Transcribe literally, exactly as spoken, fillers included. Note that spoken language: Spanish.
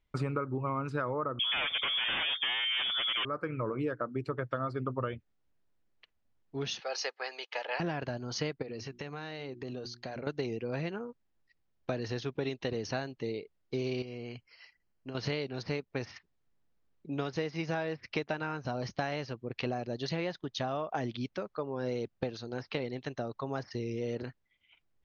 haciendo algún avance ahora. La tecnología que han visto que están haciendo por ahí. Uy, parce, pues en mi carrera la verdad no sé, pero ese tema de, de los carros de hidrógeno parece súper interesante. Eh, no sé, no sé, pues no sé si sabes qué tan avanzado está eso, porque la verdad yo sí había escuchado alguito como de personas que habían intentado como hacer